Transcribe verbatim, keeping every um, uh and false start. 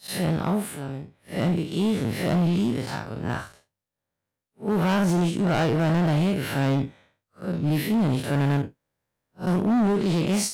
für ein Aufwärmen, für ein Begehren, für eine Liebe Tag und Nacht. Wo waren sie nicht überall übereinander hergefallen, konnten die Finger nicht voneinander, waren unmögliche Gäste.